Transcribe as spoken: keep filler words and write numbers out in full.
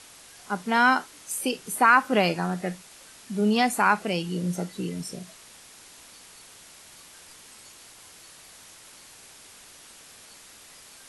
अपना साफ रहेगा, मतलब दुनिया साफ रहेगी उन सब चीज़ों से।